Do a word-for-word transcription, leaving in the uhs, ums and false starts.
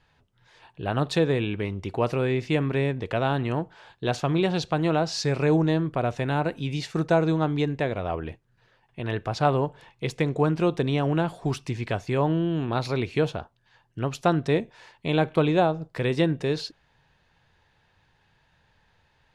La noche del veinticuatro de diciembre de cada año, las familias españolas se reúnen para cenar y disfrutar de un ambiente agradable. En el pasado, este encuentro tenía una justificación más religiosa. No obstante, en la actualidad, creyentes